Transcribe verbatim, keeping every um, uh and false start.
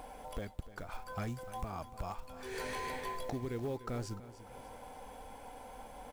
Pepka, ay papá, cubrebocas.